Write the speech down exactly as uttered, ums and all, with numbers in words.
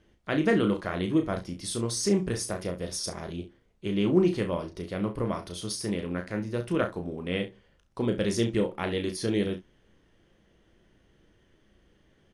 A livello locale i due partiti sono sempre stati avversari e le uniche volte che hanno provato a sostenere una candidatura comune, come per esempio alle elezioni